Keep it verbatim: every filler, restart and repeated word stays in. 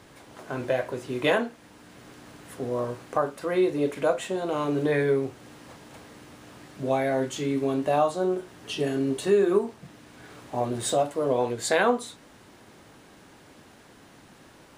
I'm back with you again for part three of the introduction on the new Y R G one thousand Gen two. All new software, all new sounds.